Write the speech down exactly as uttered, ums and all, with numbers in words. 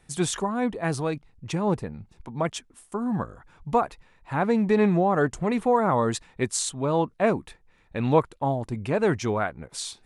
It's described as like gelatin, but much firmer. But having been in water twenty-four hours, it swelled out and looked altogether gelatinous.